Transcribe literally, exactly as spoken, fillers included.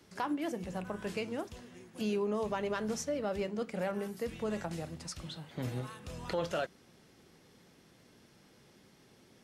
Cambios, empezar por pequeños, y uno va animándose y va viendo que realmente puede cambiar muchas cosas. Uh-huh. ¿Cómo está la